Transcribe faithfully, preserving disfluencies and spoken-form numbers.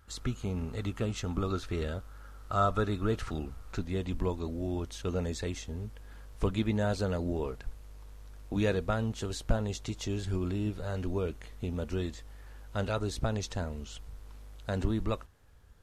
Speaking education blogosphere are very grateful to the EduBlog Awards organization for giving us an award. We are a bunch of Spanish teachers who live and work in Madrid and other Spanish towns, and we blog